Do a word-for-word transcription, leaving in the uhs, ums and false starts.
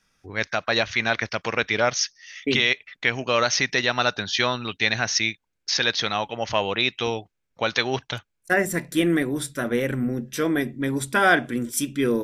una etapa ya final que está por retirarse. Sí. ¿Qué, qué jugador así te llama la atención? ¿Lo tienes así seleccionado como favorito? ¿Cuál te gusta? ¿Sabes a quién me gusta ver mucho? Me, me gustaba al principio